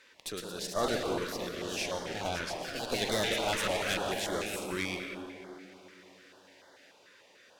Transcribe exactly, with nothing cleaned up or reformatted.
to this other booth and you show me how to, because again, the alcohol kind of gives you a free